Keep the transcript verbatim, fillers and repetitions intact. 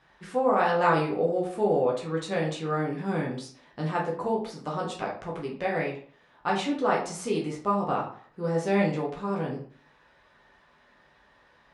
Before I allow you all four to return to your own homes and have the corpse of the hunchback properly buried, I should like to see this barber who has earned your pardon."